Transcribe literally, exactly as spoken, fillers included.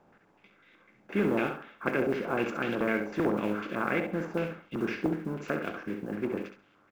Vielmehr hat er sich als eine Reaktion auf Ereignisse in bestimmten Zeitabschnitten entwickelt.